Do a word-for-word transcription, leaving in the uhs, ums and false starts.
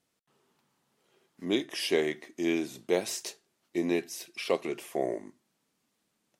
Milkshake is best in its chocolate form.